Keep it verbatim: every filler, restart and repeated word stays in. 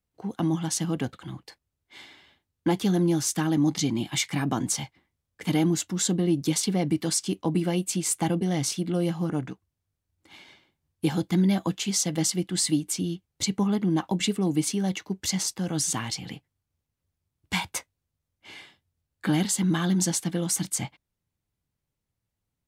a mohla se ho dotknout. Na těle měl stále modřiny a škrábance, které mu způsobily děsivé bytosti obývající starobylé sídlo jeho rodu. Jeho temné oči se ve svitu svící při pohledu na obživlou vysílačku přesto rozzářily. Pet! Claire se málem zastavilo srdce.